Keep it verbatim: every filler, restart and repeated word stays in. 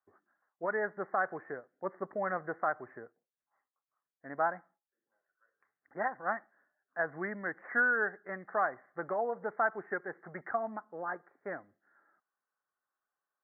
What is discipleship? What's the point of discipleship? Anybody? Yeah, right. As we mature in Christ, the goal of discipleship is to become like Him.